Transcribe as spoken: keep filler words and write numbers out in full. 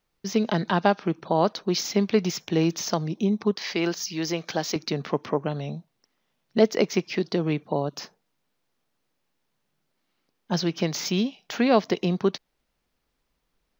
using an ABAP report which simply displayed some input fields using classic DynPro programming. Let's execute the report. As we can see, three of the input